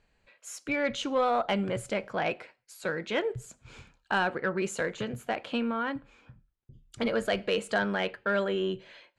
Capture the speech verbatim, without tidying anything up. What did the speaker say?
spiritual and mystic like surgence, uh, or resurgence that came on. And it was like based on like early